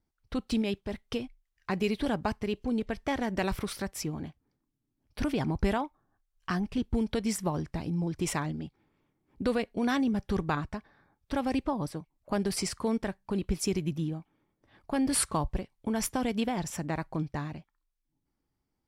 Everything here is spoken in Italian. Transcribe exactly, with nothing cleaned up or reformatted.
tutti i miei perché, addirittura battere i pugni per terra dalla frustrazione. Troviamo però anche il punto di svolta in molti salmi, dove un'anima turbata trova riposo quando si scontra con i pensieri di Dio, quando scopre una storia diversa da raccontare.